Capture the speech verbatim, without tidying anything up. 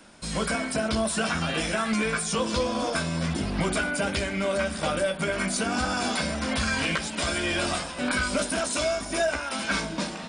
Muchacha hermosa de grandes ojos, muchacha que no deja de pensar, y esta vida, nuestra sociedad.